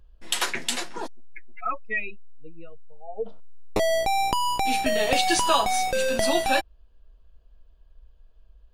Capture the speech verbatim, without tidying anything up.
Okay, Leopold. Ich bin der echte Stars. Ich bin so fett.